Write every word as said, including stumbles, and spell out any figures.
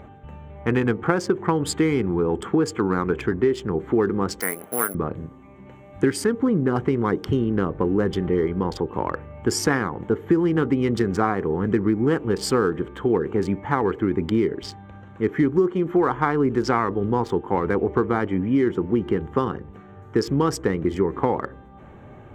and an impressive chrome steering wheel twist around a traditional Ford Mustang horn button. There's simply nothing like keying up a legendary muscle car. The sound, the feeling of the engine's idle, and the relentless surge of torque as you power through the gears. If you're looking for a highly desirable muscle car that will provide you years of weekend fun, this Mustang is your car.